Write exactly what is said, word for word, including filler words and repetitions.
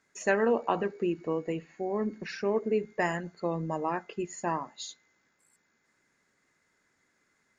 With several other people, they formed a short-lived band called Malachi Sage.